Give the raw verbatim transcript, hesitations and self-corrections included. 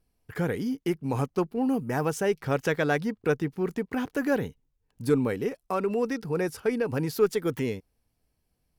भर्खरै एक महत्त्वपूर्ण व्यावसायिक खर्चका लागि प्रतिपूर्ति प्राप्त गरेँ जुन मैले अनुमोदित हुनेछैन भनी सोचेको थिएँ।